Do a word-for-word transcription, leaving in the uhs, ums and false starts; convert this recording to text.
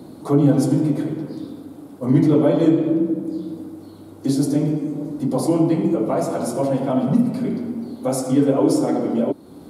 Conny hat es mitgekriegt. Und mittlerweile ist es, denke ich, die Person denkt, weiß, hat es wahrscheinlich gar nicht mitgekriegt, was ihre Aussage bei mir aussagt.